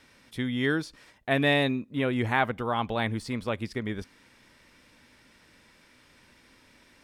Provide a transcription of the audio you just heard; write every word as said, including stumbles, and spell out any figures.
two years. And then, you know, you have a DaRon Bland who seems like he's going to be this